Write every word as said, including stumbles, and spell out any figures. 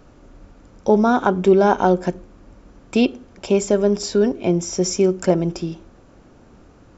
Umar Abdullah Al Khatib Kesavan Soon and Cecil Clementi